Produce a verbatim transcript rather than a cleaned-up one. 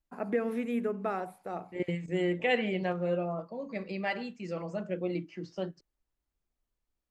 Abbiamo finito, basta. Sì, sì, carina però. Comunque i mariti sono sempre quelli più saggi